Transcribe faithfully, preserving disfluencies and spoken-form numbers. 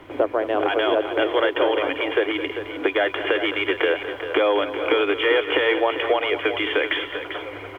stuff right now. I know, that's what I told him, and he said he, the guy said he needed to go and go to the J F K one twenty at fifty-six.